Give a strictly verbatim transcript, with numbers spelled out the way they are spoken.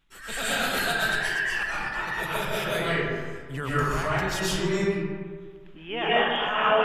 Your, Your practice room? Yes.